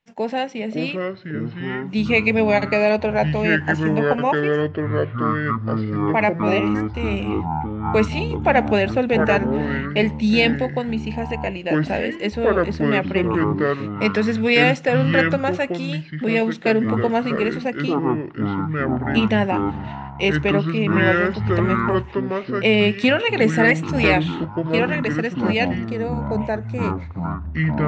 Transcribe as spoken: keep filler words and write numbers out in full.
cosas y así. Cosas y así. Dije que me voy a quedar otro rato en, haciendo home office otro rato en, para poder, este, pues sí, para poder solventar para poder, el tiempo eh, con mis hijas de calidad, pues ¿sabes? Eso, eso me apremia. Entonces voy a estar un rato más aquí, voy a buscar un poco más de ingresos aquí y nada. Espero Entonces, que me vaya un poquito mejor. Eh, quiero regresar a estudiar. Quiero regresar a estudiar. Quiero contar que